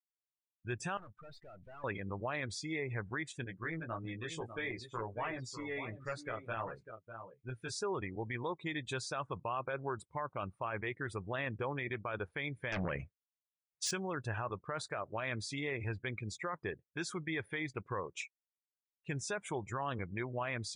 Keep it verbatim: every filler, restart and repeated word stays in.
The town of Prescott Valley and the Y M C A have reached an agreement on the initial phase for a Y M C A in Prescott Valley. The facility will be located just south of Bob Edwards Park on five acres of land donated by the Fain family. Similar to how the Prescott Y M C A has been constructed, this would be a phased approach. Conceptual drawing of new Y M C